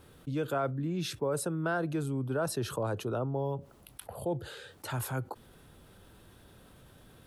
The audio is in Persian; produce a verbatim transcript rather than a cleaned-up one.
یه قبلیش باعث مرگ زودرسش خواهد شد. اما خب تفکر